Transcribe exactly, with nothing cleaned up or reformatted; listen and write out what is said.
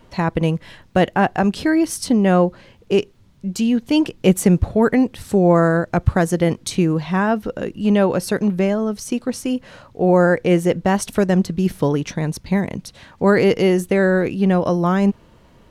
happening. But uh, I'm curious to know, it, do you think it's important for a president to have, uh, you know, a certain veil of secrecy, or is it best for them to be fully transparent? Or is there, you know, a line?